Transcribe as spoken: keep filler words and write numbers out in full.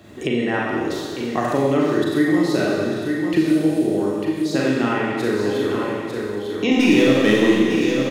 Indianapolis. Our phone number is three one seven, two four four, seven nine zero zero. Indiana Family Media.